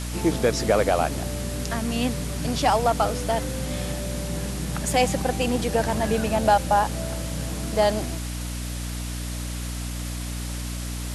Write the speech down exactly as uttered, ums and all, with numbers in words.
dari segala-galanya. Amin. Insya Allah Pak Ustadz. Saya seperti ini juga karena bimbingan Bapak. Dan